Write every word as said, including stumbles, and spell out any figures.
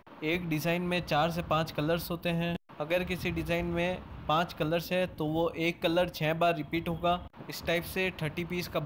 एक डिज़ाइन में चार से पाँच कलर्स होते हैं। अगर किसी डिज़ाइन में पाँच कलर्स है तो वो एक कलर छः बार रिपीट होगा। इस टाइप से थर्टी पीस का